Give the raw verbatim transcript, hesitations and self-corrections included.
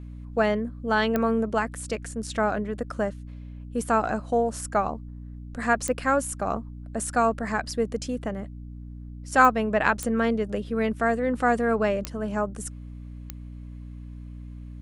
when, lying among the black sticks and straw under the cliff, he saw a whole skull, perhaps a cow's skull, a skull perhaps with the teeth in it. Sobbing but absent-mindedly, he ran farther and farther away until he held the skull.